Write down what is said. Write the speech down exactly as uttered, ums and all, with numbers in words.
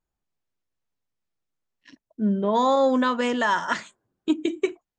No, una vela.